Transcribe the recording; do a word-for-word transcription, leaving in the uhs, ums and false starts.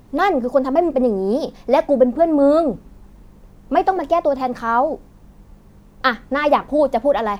นั่นคือคนทำให้มันเป็นอย่างนี้และกูเป็นเพื่อนมึงไม่ต้องมาแก้ตัวแทนเขาอ่ะน่าอยากพูดจะพูดอะไร